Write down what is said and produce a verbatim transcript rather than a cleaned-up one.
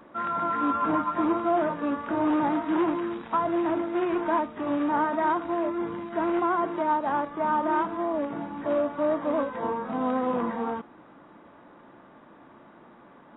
और नदी का किनारा हो, समा प्यारा प्यारा हो, हो हो हो हो।